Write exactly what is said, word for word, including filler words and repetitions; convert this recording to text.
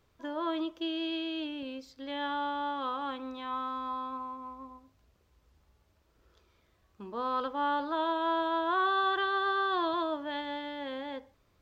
доньки шляння. Болвала